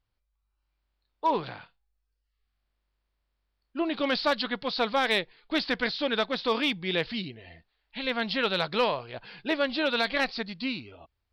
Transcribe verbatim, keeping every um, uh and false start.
Ora, l'unico messaggio che può salvare queste persone da questo orribile fine è l'Evangelo della gloria, l'Evangelo della grazia di Dio.